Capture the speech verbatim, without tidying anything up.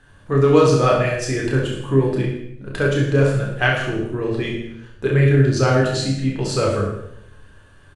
For there was about Nancy a touch of cruelty, a touch of definite, actual cruelty, that made her desire to see people suffer.